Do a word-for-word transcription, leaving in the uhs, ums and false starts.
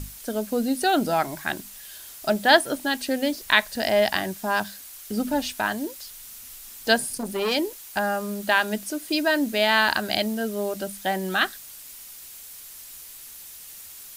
Position sorgen kann. Und das ist natürlich aktuell einfach super spannend, das zu sehen, ähm, da mitzufiebern, wer am Ende so das Rennen macht.